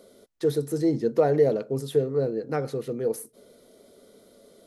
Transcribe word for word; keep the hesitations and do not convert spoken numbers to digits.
就是资金已经断裂了，公司确实断裂，那个时候是没有